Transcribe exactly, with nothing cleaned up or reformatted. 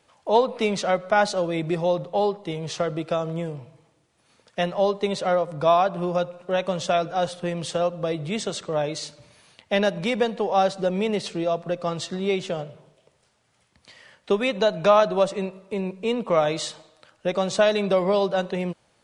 All things are passed away. Behold, all things shall become new. And all things are of God, who hath reconciled us to himself by Jesus Christ, and hath given to us the ministry of reconciliation. To wit, that God was in, in, in Christ, reconciling the world unto himself,